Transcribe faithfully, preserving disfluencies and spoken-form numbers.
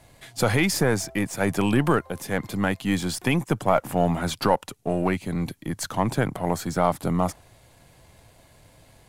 So he says it's a deliberate attempt to make users think the platform has dropped or weakened its content policies after Musk